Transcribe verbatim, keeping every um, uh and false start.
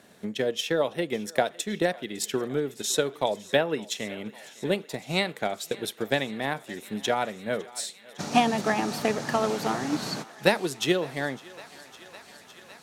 Judge Cheryl Higgins got two deputies to remove the so-called belly chain linked to handcuffs that was preventing Matthew from jotting notes. Hannah Graham's favorite color was orange. That was Jill Harrington.